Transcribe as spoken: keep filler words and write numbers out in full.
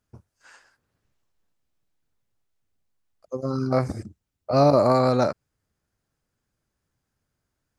اه اه, آه لا.